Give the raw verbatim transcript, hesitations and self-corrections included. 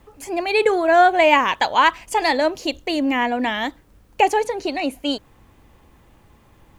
ฉันยังไม่ได้ดูเลิกเลยอะแต่ว่าฉันเริ่มคิดธีมงานแล้วนะแกช่วยฉันคิดหน่อยสิ